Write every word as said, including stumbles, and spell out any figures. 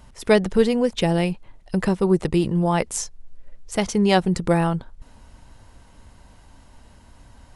Spread the pudding with jelly and cover with the beaten whites. Set in the oven to brown.